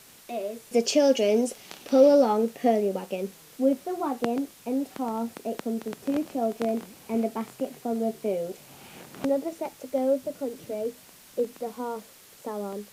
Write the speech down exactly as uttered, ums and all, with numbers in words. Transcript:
is the children's pull-along Pearly Wagon. With the wagon and horse, it comes with two children and a basket full of food. Another set to go with the country is the horse salon.